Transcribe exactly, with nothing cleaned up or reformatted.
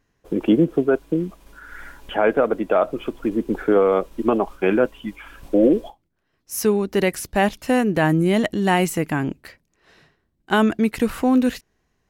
entgegenzusetzen. Ich halte aber die Datenschutzrisiken für immer noch relativ hoch. So der Experte Daniel Leisegang. Am Mikrofon durch